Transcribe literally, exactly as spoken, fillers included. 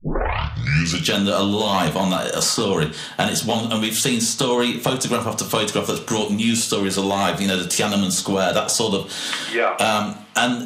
agenda alive on that story, and it's one, and we've seen story, photograph after photograph that's brought news stories alive. You know, the Tiananmen Square, that sort of, yeah. Um, and